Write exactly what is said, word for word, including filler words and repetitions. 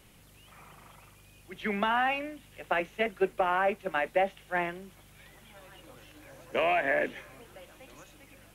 Would you mind if I said goodbye to my best friend? Go ahead.